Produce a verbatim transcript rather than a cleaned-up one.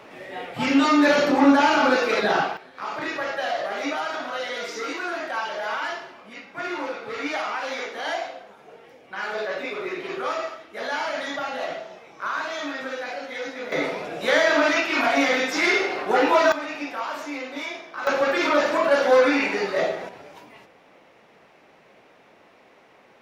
ஹிந்துங்கிற தூண் தான் நம்மளுக்கு எல்லாம். அப்படிப்பட்ட வழிபாடு முறைகளை செய்வதற்காக தான் இப்படி ஒரு பெரிய ஆலயத்தை நாங்கள் கட்டி கொண்டிருக்கின்றோம். எல்லாரும் நினைப்பாங்க ஆலயம் என்பது கட்டத்தை எடுத்துமே ஏழு மணிக்கு மணி அடிச்சு ஒன்பது மணிக்கு காசு எண்ணி அந்த பொட்டிகளை கூட்டுற கோவில் இது இல்லை.